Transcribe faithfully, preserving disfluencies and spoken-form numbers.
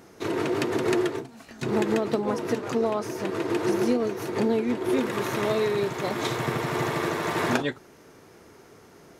Надо мастер-классы сделать на ютубе свою это.